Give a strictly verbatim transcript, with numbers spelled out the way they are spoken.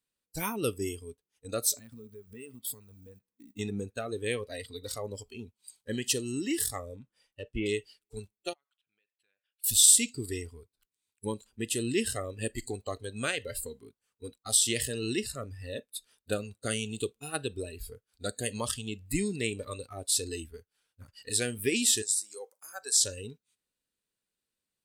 mentale wereld. En dat is eigenlijk de wereld van de men- in de mentale wereld eigenlijk. Daar gaan we nog op in. En met je lichaam heb je contact met de fysieke wereld. Want met je lichaam heb je contact met mij bijvoorbeeld. Want als je geen lichaam hebt, dan kan je niet op aarde blijven. Dan kan je, mag je niet deelnemen aan het aardse leven. Nou, er zijn wezens die op aarde zijn,